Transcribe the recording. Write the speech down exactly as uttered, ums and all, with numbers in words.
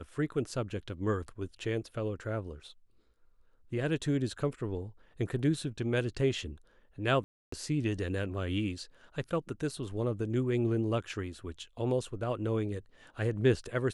a frequent subject of mirth with chance fellow travelers. The attitude is comfortable and conducive to meditation, and now seated and at my ease, I felt that this was one of the New England luxuries which, almost without knowing it, I had missed ever